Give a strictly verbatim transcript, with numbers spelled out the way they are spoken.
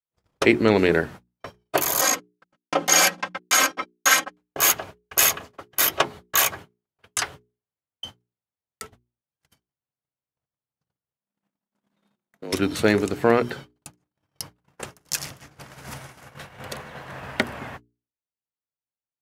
eight millimeter. We'll do the same for the front.